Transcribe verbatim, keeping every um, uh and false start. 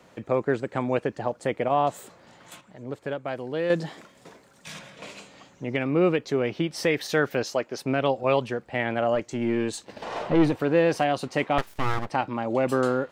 pokers that come with it to help take it off, and lift it up by the lid. And you're going to move it to a heat-safe surface like this metal oil drip pan that I like to use. I use it for this. I also take off on top of my Weber